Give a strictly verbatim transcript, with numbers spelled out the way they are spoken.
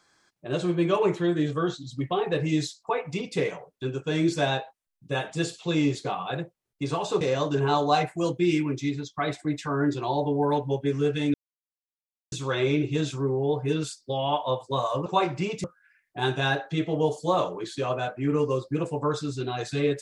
And as we've been going through these verses, we find that he's quite detailed in the things that, that displease God. He's also detailed in how life will be when Jesus Christ returns and all the world will be living his reign, his rule, his law of love, quite detailed, and that people will flow. We see all that beautiful, those beautiful verses in Isaiah